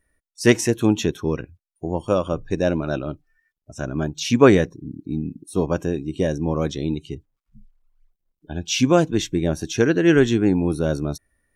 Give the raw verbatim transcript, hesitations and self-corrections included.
سکستون چطوره؟ خب آخه آخه پدر من الان مثلا من چی باید، این صحبت یکی از مراجعینه که الان چی باید بهش بگم، مثلا چرا داری راجع به این موضوع از من